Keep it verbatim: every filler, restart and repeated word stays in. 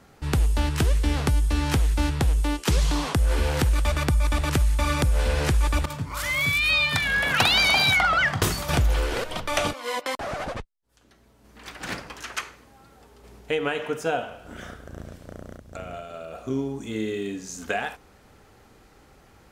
Hey Mike, what's up? Uh, who is that?